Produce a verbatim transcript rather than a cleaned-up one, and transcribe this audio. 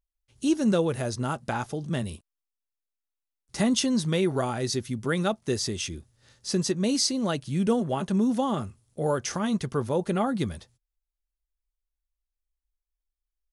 even though it has not baffled many. Tensions may rise if you bring up this issue, since it may seem like you don't want to move on or are trying to provoke an argument.